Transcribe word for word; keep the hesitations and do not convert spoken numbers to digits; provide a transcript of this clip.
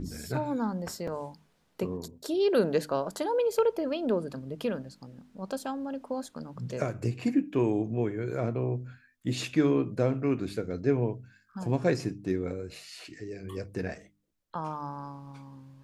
んだよな。そうなんですよ。でうん。きるんですか？ちなみにそれって Windows でもできるんですかね？私あんまり詳しくなくて。あ、できると思うよ。あの、一式をダウンロードしたから、でも、はい。細かい設定はしや、やってない。ああ。